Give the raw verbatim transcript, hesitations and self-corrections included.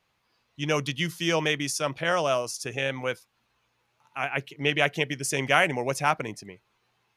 you know, did you feel maybe some parallels to him with, I, I maybe I can't be the same guy anymore. What's happening to me?